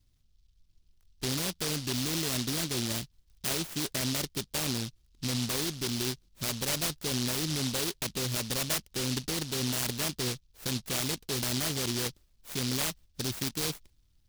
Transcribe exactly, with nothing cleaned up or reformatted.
ਪੁਣੇ ਤੋਂ ਦਿੱਲੀ ਲਿਆਂਦੀਆਂ ਗਈਆਂ ਆਈ ਸੀ ਐਮ ਆਰ ਕਿੱਟਾਂ ਨੂੰ ਮੁੰਬਈ, ਦਿੱਲੀ, ਹੈਦਰਾਬਾਦ, ਚੇਨਈ, ਮੁੰਬਈ ਅਤੇ ਹੈਦਰਾਬਾਦ ਕੋਇੰਬਟੂਰ ਦੇ ਮਾਰਗਾਂ 'ਤੇ ਸੰਚਾਲਿਤ ਉਡਾਨਾਂ ਜ਼ਰੀਏ ਸ਼ਿਮਲਾ, ਰਿਸ਼ੀਕੇਸ਼,